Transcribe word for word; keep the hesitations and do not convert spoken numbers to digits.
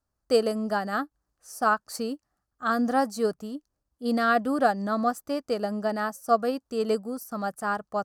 तेलङ्गाना, साक्षी, आन्ध्र ज्योति, इनाडू र नमस्ते तेलङ्गाना सबै तेलुगु समाचार पत्रहरू हुन्।